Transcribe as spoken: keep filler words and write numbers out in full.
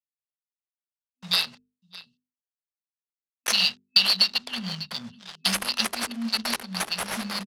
Pero yo te pregunto, este, estas herramientas que me estás diciendo